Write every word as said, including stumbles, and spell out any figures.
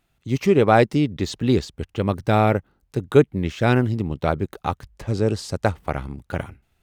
یہِ چھُ رٮ۪وٲیتی ڈسپلے یَس پٮ۪ٹھ چمکدار تہٕ گٔٹۍ نشانَن ہٕنٛدِ مُطٲبِق اکھ تھزرٕ سطح فراہم کران۔